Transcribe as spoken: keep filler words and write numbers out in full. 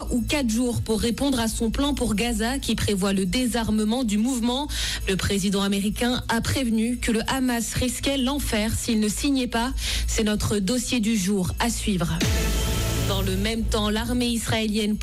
ou quatre jours pour répondre à son plan pour Gaza qui prévoit le désarmement du mouvement. Le président américain a prévenu que le Hamas risquait l'enfer s'il ne signait pas. C'est notre dossier du jour à suivre. Dans le même temps, l'armée israélienne